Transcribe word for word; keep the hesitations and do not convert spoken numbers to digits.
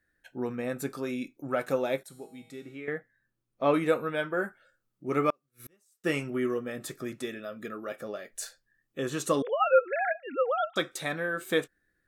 romantically recollect what we did here. Oh, you don't remember? What about this thing we romantically did and I'm gonna recollect? It's just a lot of like ten or fifteen